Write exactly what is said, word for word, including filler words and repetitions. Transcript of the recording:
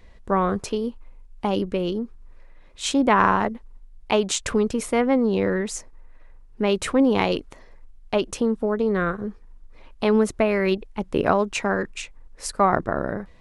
Bronte, A B. She died, aged twenty-seven years, May twenty-eighth, eighteen forty-nine, and was buried at the Old Church, Scarborough.